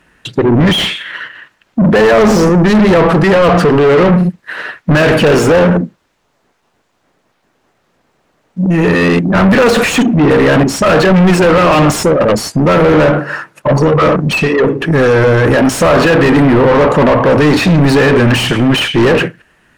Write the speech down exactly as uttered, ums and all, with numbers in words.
Girilmiş. Beyaz bir yapı diye hatırlıyorum. Merkezde. Ee, yani biraz küçük bir yer. Yani sadece müze ve anısı arasında öyle fazla da bir şey yok. Ee, yani sadece dediğim gibi orada konakladığı için müzeye dönüştürülmüş bir yer.